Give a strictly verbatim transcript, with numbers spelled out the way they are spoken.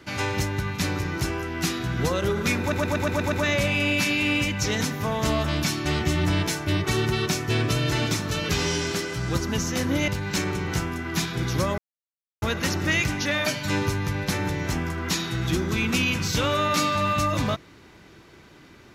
What are we w- w- w- waiting for? What's missing here? What's wrong with this picture? Do we need so